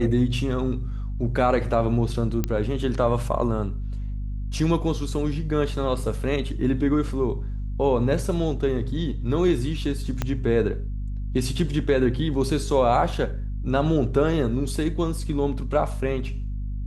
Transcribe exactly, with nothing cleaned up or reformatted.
E daí tinha um, o cara que tava mostrando tudo pra gente, ele tava falando. Tinha uma construção gigante na nossa frente, ele pegou e falou: Ó, nessa montanha aqui não existe esse tipo de pedra. Esse tipo de pedra aqui você só acha na montanha, não sei quantos quilômetros pra frente.